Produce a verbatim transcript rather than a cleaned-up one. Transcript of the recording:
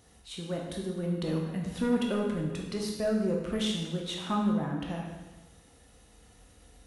She went to the window and threw it open to dispel the oppression which hung around her.